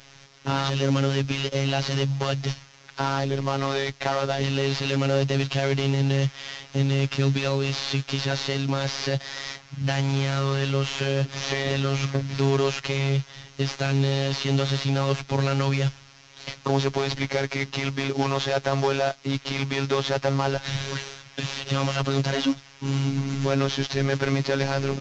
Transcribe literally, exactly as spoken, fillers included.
Ah, el hermano de Bill, él hace de Bud. Ah, el hermano de Carradine, él es el hermano de David Carradine en, eh, en eh, Kill Bill, es quizás el más eh, dañado de los, eh, de los duros que están eh, siendo asesinados por la novia. ¿Cómo se puede explicar que Kill Bill uno sea tan buena y Kill Bill dos sea tan mala? ¿Le vamos a preguntar eso? Mm, bueno, si usted me permite, Alejandro.